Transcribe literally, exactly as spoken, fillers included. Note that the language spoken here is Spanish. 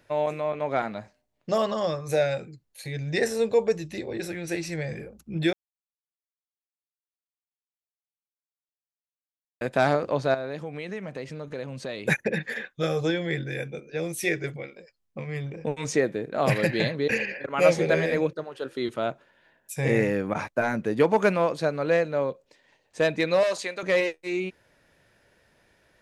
no, no, no gana. No, no, o sea, si el diez es un competitivo, yo soy un seis y medio. Yo, Estás, o sea, eres humilde y me estás diciendo que eres un seis. no, soy humilde, ya, no- ya un siete ponle, humilde. Un siete. No, pues bien, bien. Mi hermano No, sí pero también le bien, gusta mucho el FIFA. sí. Eh, bastante. Yo porque no, o sea, no le, no, o sea, entiendo, siento que hay